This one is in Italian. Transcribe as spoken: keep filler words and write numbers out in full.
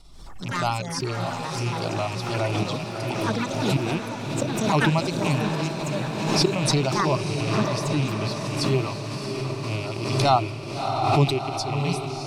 Grazie per la spiegazione. Automaticamente, se non sei d'accordo con questo stile, questo pensiero eh, radicale contro il pensiero mistico,